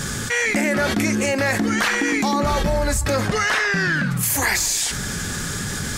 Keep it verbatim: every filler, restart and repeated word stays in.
and I'm getting that. All I want is the fresh.